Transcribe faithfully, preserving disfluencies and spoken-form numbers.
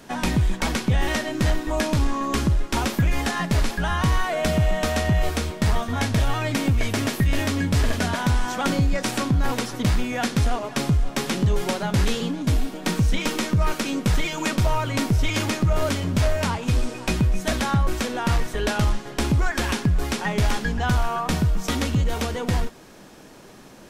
I get in the mood, I feel like I'm flying. Come and join me, we can feel me tonight. twenty years from now we'll still be on top, you know what I mean. See we rocking, see we balling, see we rolling, girl. Sell out, sell out, sell out. Roll out, I run it now. See me get what they want.